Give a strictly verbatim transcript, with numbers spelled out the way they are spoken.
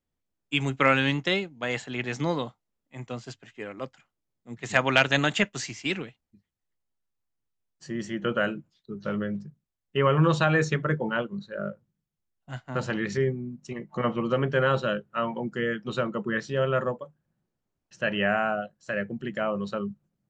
y muy probablemente vaya a salir desnudo. Entonces prefiero el otro. Aunque sea volar de noche, pues sí sirve. Sí, sí, total, totalmente. Igual uno sale siempre con algo, o sea, o sea, Ajá. salir sin, sin- con absolutamente nada, o sea, au- aunque, no sé, aunque pudiese llevar la ropa, estaría, estaría complicado, ¿no? O sea,